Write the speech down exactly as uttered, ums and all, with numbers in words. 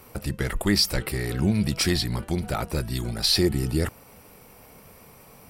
per questa che è l'undicesima puntata di una serie di argomenti